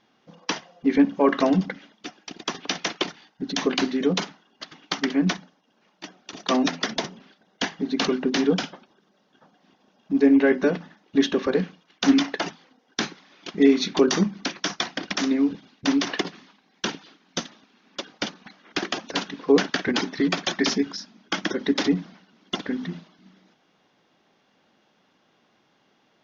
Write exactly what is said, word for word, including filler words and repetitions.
even odd count is equal to zero, even count is equal to zero. Then write the list of array. Int a is equal to new int thirty-four, twenty-three, fifty-six, thirty-three, twenty.